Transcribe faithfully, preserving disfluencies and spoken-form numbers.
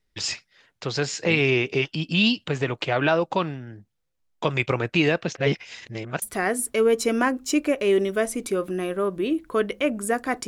Sí. Entonces, eh, eh, y, y, pues de lo que he hablado con, con mi prometida, pues la, Masters e weche mag chike e University of Nairobi kod executive